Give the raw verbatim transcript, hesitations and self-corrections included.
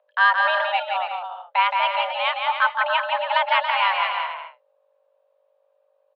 ਆਦਮੀ ਨੂੰ ਵੇਖੋ ਪੈਸੇ ਕਿੰਨੇ ਆ ਆਪਣੀਆਂ ਉਂਗਲਾਂ ਚੱਟ ਰਿਹਾ ਹੈ।